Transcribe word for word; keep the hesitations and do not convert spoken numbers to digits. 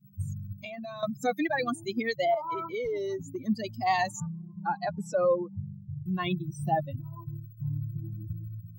And um, so if anybody wants to hear that, it is the M J Cast uh, episode ninety-seven.